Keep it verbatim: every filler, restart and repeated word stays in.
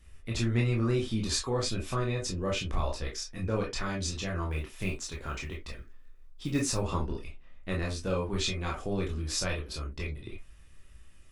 Interminably, he discoursed on finance and Russian politics, and though at times the general made feints to contradict him, he did so humbly, and as though wishing not wholly to lose sight of his own dignity.